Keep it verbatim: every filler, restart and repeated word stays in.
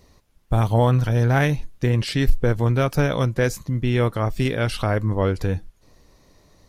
Baron Rayleigh, den Schiff bewunderte und dessen Biographie er schreiben wollte.